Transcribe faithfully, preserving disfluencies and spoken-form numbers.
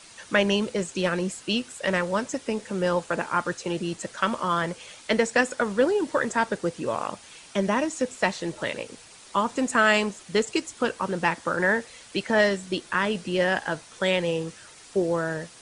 My name is Deani Speaks, and I want to thank Camille for the opportunity to come on and discuss a really important topic with you all, and that is succession planning. Oftentimes, this gets put on the back burner because the idea of planning for